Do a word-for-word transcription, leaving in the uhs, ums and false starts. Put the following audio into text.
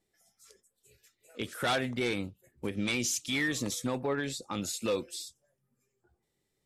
A crowded day, with many skiers and snowboarders on the slopes.